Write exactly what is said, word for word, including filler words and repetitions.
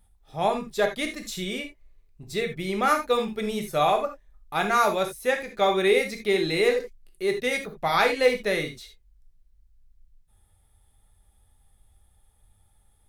हम चकित छी जे बीमा कंपनीसभ अनावश्यक कवरेजके लेल एतेक पाइ लैत अछि।